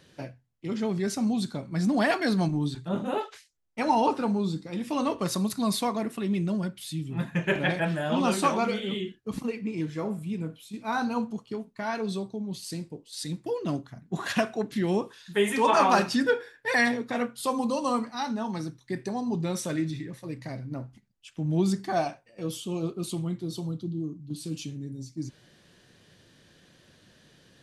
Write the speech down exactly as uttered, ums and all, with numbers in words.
É, eu já ouvi essa música, mas não é a mesma música. Uhum. É uma outra música. Ele falou, não, pô, essa música lançou agora. Eu falei, não é possível. É, não, não lançou agora. Eu, eu falei, eu já ouvi, não é possível. Ah, não, porque o cara usou como sample. Sample não, cara. O cara copiou Fez toda igual. a batida. É, o cara só mudou o nome. Ah, não, mas é porque tem uma mudança ali de... Eu falei, cara, não. Tipo, música, eu sou, eu sou muito, eu sou muito do, do seu time, né, nesse quesito.